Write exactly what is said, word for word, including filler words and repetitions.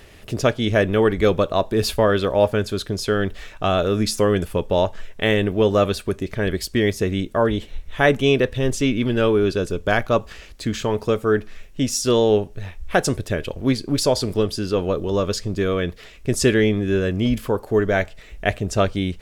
Kentucky had nowhere to go but up as far as their offense was concerned, uh, at least throwing the football. And Will Levis, with the kind of experience that he already had gained at Penn State, even though it was as a backup to Sean Clifford, he still had some potential. We we saw some glimpses of what Will Levis can do, and considering the need for a quarterback at Kentucky,